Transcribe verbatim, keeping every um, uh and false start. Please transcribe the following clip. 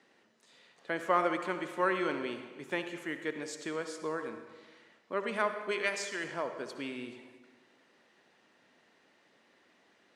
Heavenly Father, we come before you and we, we thank you for your goodness to us, Lord. And Lord, we help. We ask for your help as we